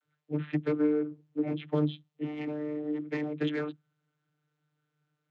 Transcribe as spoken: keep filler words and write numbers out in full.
Você muitos pontos e tem muitas vezes